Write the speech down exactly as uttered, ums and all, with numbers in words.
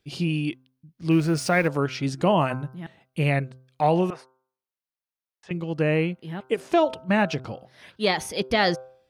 he loses sight of her. She's gone. Yep. And all of the single day, yep. It felt magical. Yes, it does.